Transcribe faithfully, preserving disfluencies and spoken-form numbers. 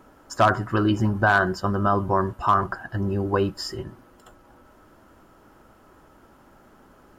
started releasing bands on the Melbourne punk and new wave scene.